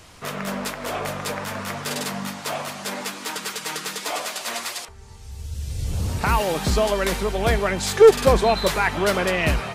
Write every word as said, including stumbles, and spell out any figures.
Powell accelerating through the lane, running scoop, goes off the back rim and in.